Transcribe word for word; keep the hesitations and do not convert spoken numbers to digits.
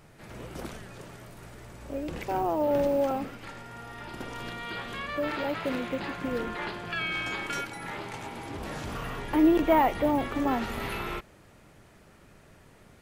Where'd he go? Don't like when he disappears. I need that. Don't. Come on.